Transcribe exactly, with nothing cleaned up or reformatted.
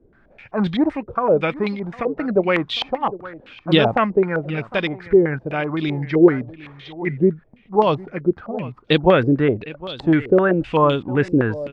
And it's beautiful colors. I think it's something in the way it's shot. And yeah. that's something as an aesthetic experience that I really enjoyed. It did, was a good time. It was indeed. It was, to indeed. Fill in for listeners